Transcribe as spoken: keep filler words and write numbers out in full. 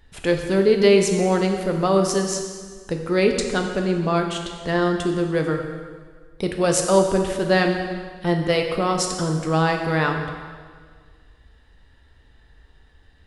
After thirty days' mourning for Moses, the great company marched down to the river. It was opened for them, and they crossed on dry ground.